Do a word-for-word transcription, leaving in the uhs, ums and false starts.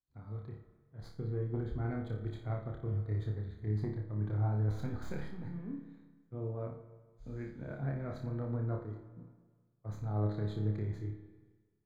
állati eszköz végül is, már nem csak bicskákat, konyhakéseket is készítek, amit a háziasszonyok szeretnek. Mm-hmm. Szóval én azt mondom, hogy napi használatra is ugye készít